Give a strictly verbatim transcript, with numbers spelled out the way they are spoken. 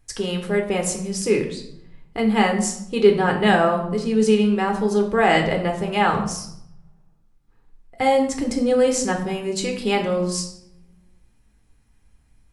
scheme for advancing his suit, and hence he did not know that he was eating mouthfuls of bread and nothing else, and continually snuffing the two candles